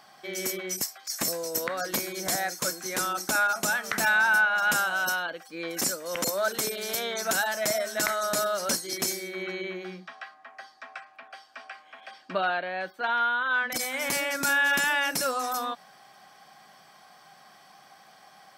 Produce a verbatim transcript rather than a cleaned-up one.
होली है खुशियों का भंडार की झोली भर लो जी। बरसाने में दो